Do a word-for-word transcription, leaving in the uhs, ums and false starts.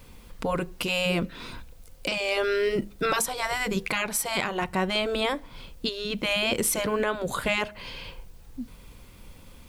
porque eh, más allá de dedicarse a la academia y de ser una mujer